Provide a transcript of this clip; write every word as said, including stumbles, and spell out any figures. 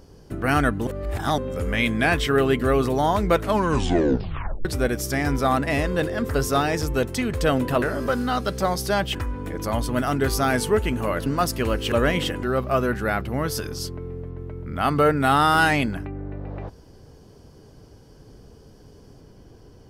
brown or blue. The mane naturally grows along, but owners that it stands on end and emphasizes the two-tone color, but not the tall stature. It's also an undersized working horse, muscular coloration of other draft horses. Number nine.